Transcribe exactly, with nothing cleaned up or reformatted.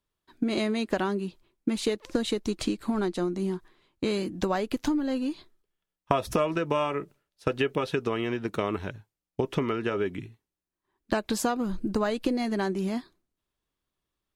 ਮੈਂ ਐਵੇਂ ਹੀ ਕਰਾਂਗੀ। ਮੈਂ ਛੇਤੀ ਤੋਂ ਛੇਤੀ ਠੀਕ ਹੋਣਾ ਚਾਹੁੰਦੀ ਹਾਂ। ਇਹ ਦਵਾਈ ਕਿੱਥੋਂ ਮਿਲੇਗੀ? ਹਸਪਤਾਲ ਦੇ ਬਾਹਰ ਸੱਜੇ ਪਾਸੇ ਦਵਾਈਆਂ ਦੀ ਦੁਕਾਨ ਹੈ, ਉੱਥੋਂ ਮਿਲ ਜਾਵੇਗੀ। ਡਾਕਟਰ ਸਾਹਿਬ, ਦਵਾਈ ਕਿੰਨੇ ਦਿਨਾਂ ਦੀ ਹੈ?